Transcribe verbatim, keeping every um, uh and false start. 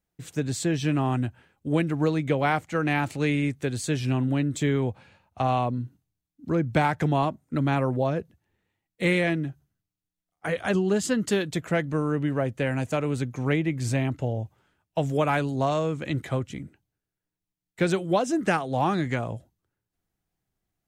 the decision on when to really go after an athlete, the decision on when to um, really back them up no matter what. And I, I listened to, to Craig Berube right there, and I thought it was a great example of what I love in coaching. Because it wasn't that long ago